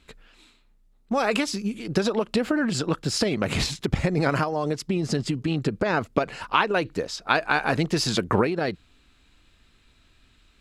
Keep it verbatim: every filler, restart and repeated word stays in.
Well, I guess, does it look different or does it look the same? I guess it's depending on how long it's been since you've been to Banff. But I like this. I, I, I think this is a great idea.